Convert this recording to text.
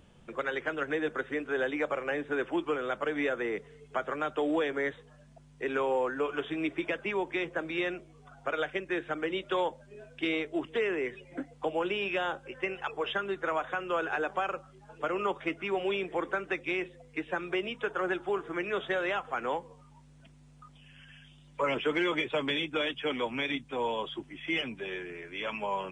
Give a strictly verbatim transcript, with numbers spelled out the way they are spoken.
Con Alejandro Schneider, presidente de la Liga Paranaense de Fútbol, en la previa de Patronato Güemes, eh, lo, lo, lo significativo que es también para la gente de San Benito que ustedes, como liga, estén apoyando y trabajando a, a la par para un objetivo muy importante, que es que San Benito a través del fútbol femenino sea de A F A, ¿no? Bueno, yo creo que San Benito ha hecho los méritos suficientes, digamos,